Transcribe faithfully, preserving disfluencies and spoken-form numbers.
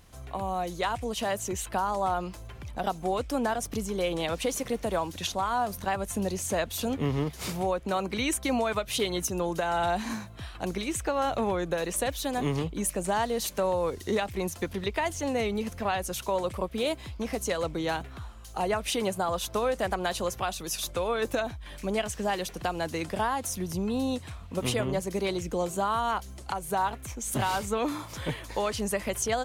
Я, получается, искала работу на распределение. Вообще секретарем пришла устраиваться на ресепшн. Угу. Вот. Но английский мой вообще не тянул до английского, ой, до ресепшена. Угу. И сказали, что я, в принципе, привлекательная, и у них открывается школа крупье. Не хотела бы я. А я вообще не знала, что это. Я там начала спрашивать, что это. Мне рассказали, что там надо играть с людьми. Вообще, угу. у меня загорелись глаза. Азарт сразу. Очень захотела.